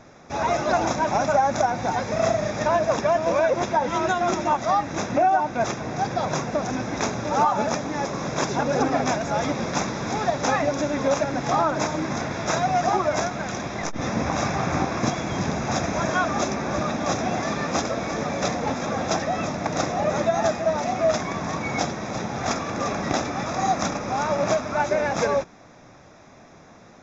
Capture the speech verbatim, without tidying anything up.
Asa, asa, asa. Gato, gato.